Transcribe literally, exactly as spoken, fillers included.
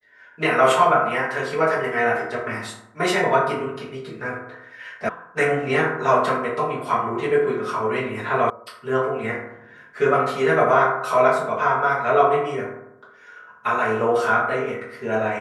เนี่ยเราชอบแบบนี้เธอคิดว่าทำยังไงล่ะถึงจะแมชไม่ใช่บอกว่ากินนู่นกินนี่กินนั่นแต่ในมุมนี้เราจำเป็นต้องมีความรู้ที่ไปคุยกับเขาด้วยเนี่ยถ้าเราเรื่องพวกนี้คือบางทีถ้าแบบว่าเขารักสุขภาพมากแล้วเราไม่มีแบบอะไรโลคาร์บไดเอทคืออะไร